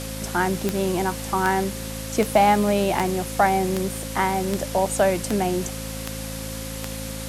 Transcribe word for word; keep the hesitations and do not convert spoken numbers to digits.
Time, giving enough time to your family and your friends, and also to maintain